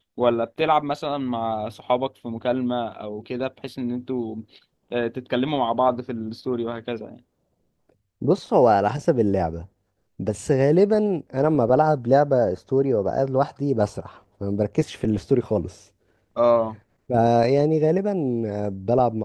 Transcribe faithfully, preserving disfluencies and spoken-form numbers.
ولا بتلعب مثلا مع صحابك في مكالمة او كده بحيث ان انتوا آه، تتكلموا مع بعض في الستوري وهكذا يعني؟ بص، هو على حسب اللعبة. بس غالبا انا لما بلعب لعبة ستوري وبقى قاعد لوحدي بسرح، ما بركزش في الستوري خالص. اه. فيعني غالبا بلعب